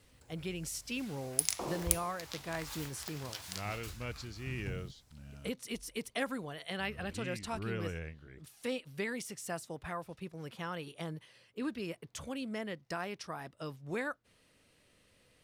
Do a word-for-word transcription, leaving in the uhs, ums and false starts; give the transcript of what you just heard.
and getting steamrolled than they are at the guys doing the steamroll. Not as much as he is. Yeah. It's it's it's everyone, and I and I told you I was talking really with angry. Fa- very successful, powerful people in the county, and it would be a twenty minute diatribe of where